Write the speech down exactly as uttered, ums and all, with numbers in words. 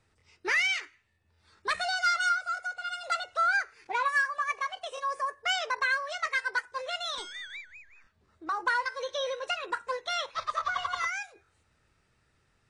Ma! Masaya na ako, susuot na naman yung damit ko! Wala lang ako mga damit eh, sinusuot pa eh! Babaho yan, magkakabaktol yan eh! Baho-baho na kilikili mo dyan, may baktol ka eh! Masaya na yan!